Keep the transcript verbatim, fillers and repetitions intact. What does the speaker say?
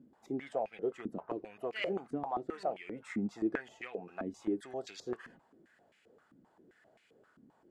经济状况都觉得找不到工作。可是你知道吗？社会上有一群其实更需要我们来协助，或者是